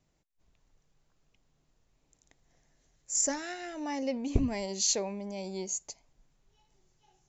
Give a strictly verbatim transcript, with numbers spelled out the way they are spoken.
самая любимая еще у меня есть